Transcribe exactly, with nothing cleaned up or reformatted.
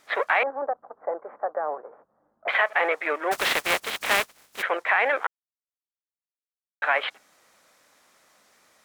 zu hundertprozentig verdaulich. Es hat eine biologische Wertigkeit, die von keinem anderen erreicht